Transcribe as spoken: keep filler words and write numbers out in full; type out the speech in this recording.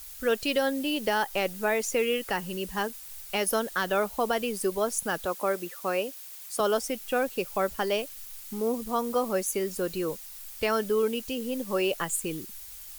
প্ৰতিদ্বন্দ্বী দ্য এডভাৰ্চেৰীৰ কাহিনীভাগ এজন আদৰ্শবাদী যুৱ স্নাতকৰ বিষয়ে চলচ্চিত্ৰৰ শেষৰ ফালে মোহভংগ হৈছিল যদিও তেওঁ দুৰ্নীতিহীন হৈয়েই আছিল।